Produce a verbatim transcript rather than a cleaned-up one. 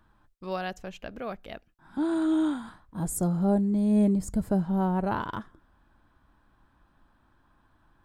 Vårat första bråk. Alltså hörni, ni ska få höra.